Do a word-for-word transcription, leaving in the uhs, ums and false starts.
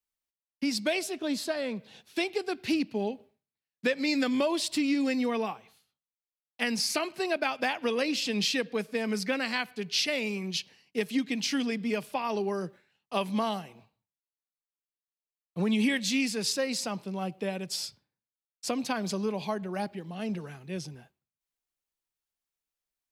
He's basically saying, think of the people that mean the most to you in your life. And something about that relationship with them is going to have to change if you can truly be a follower of mine. And when you hear Jesus say something like that, it's sometimes a little hard to wrap your mind around, isn't it?